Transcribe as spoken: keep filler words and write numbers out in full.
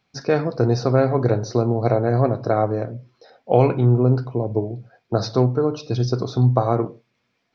Vídeňského tenisového grandslamu hraného na trávě All England Clubu nastoupilo čtyřicet osm párů.